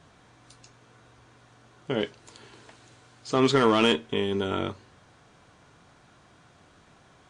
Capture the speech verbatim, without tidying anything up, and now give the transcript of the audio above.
Alright, so I'm just going to run it and uh,